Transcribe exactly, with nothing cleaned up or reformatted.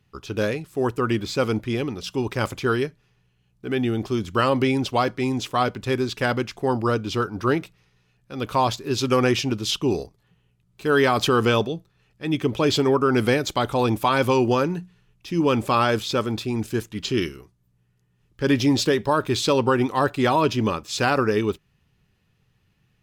For today, four thirty to seven p.m. in the school cafeteria. The menu includes brown beans, white beans, fried potatoes, cabbage, cornbread, dessert, and drink, and the cost is a donation to the school. Carryouts are available, and you can place an order in advance by calling five oh one, two one five, one seven five two. Petit Jean State Park is celebrating Archaeology Month Saturday with